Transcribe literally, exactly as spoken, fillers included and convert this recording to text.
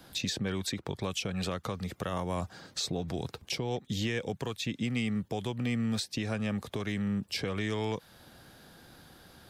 či smerujúcich potlačenia základných práv a slobôd. Čo je oproti iným podobným stíhaniam, ktorým čelil,